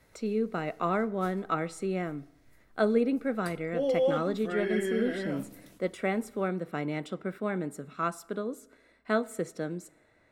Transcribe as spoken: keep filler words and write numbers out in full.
To you by R one R C M, a leading provider of technology-driven solutions that transform the financial performance of hospitals, health systems,